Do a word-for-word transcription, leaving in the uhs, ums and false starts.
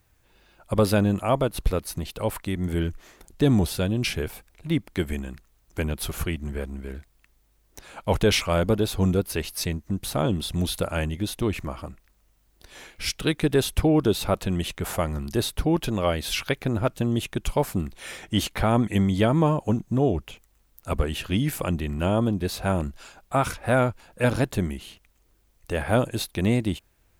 aber seinen Arbeitsplatz nicht aufgeben will, der muss seinen Chef lieb gewinnen, wenn er zufrieden werden will. Auch der Schreiber des hundertsechzehnten Psalms musste einiges durchmachen. Stricke des Todes hatten mich gefangen, des Totenreichs Schrecken hatten mich getroffen. Ich kam im Jammer und Not, aber ich rief an den Namen des Herrn. Ach Herr, errette mich. Der Herr ist gnädig,